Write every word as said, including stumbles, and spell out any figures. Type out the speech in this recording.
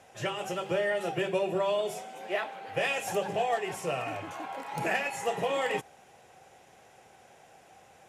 Johnson up there in the bib overalls. Yep. That's the party side. That's the party side.